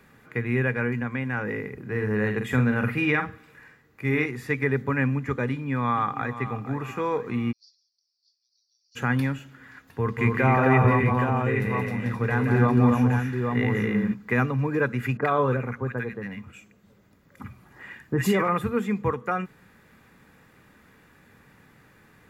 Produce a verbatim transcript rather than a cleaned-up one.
que lidera Carolina Mena de, de, de la Dirección de Energía, que sé que le pone mucho cariño a, a este concurso y años porque, porque cada, cada, vez, vamos, cada vez vamos mejorando y vamos, vamos, y vamos eh, quedando muy gratificados de la respuesta que tenemos. Decía, para nosotros es importante